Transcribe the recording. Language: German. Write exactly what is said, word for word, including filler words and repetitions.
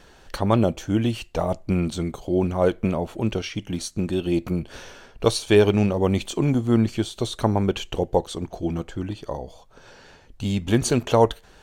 kann man natürlich Daten synchron halten auf unterschiedlichsten Geräten. Das wäre nun aber nichts Ungewöhnliches, das kann man mit Dropbox und Co. natürlich auch. Die Blinzeln Cloud